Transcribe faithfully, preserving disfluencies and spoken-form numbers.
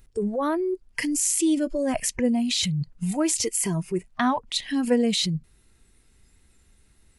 The one conceivable explanation voiced itself without her volition.